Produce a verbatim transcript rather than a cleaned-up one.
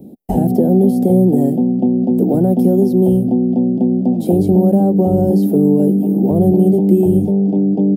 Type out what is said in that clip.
Have to understand that the one I killed is me, changing what I was for what you wanted me to be.